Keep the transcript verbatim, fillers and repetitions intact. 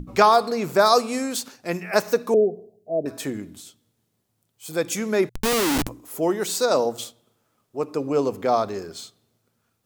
godly values and ethical attitudes, so that you may prove for yourselves what the will of God is.